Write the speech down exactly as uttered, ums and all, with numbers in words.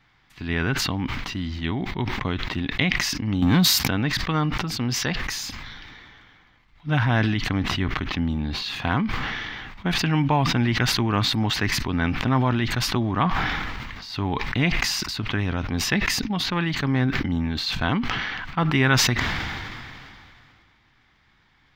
ledet som tio upphöjt till x minus den exponenten som är sex. Och det här är lika med tio upphöjt till minus fem. Och eftersom basen är lika stora så måste exponenterna vara lika stora. Så x subtraherat med sex måste vara lika med minus fem. Addera sex.